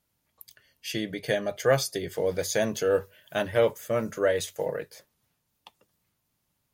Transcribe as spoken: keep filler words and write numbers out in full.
She became a trustee for the Center and helped fundraise for it.